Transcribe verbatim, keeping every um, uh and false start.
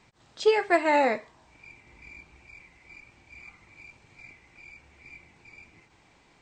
Cheer for her!